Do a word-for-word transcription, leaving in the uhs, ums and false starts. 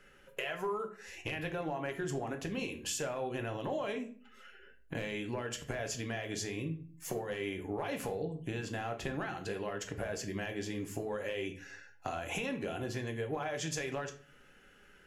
ever anti-gun lawmakers want it to mean. So in Illinois, a large capacity magazine for a rifle is now ten rounds. A large capacity magazine for a uh, handgun is in the, well, I should say large